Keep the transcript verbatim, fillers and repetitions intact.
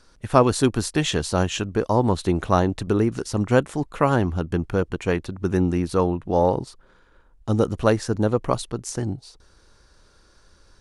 If I were superstitious, I should be almost inclined to believe that some dreadful crime had been perpetrated within these old walls, and that the place had never prospered since.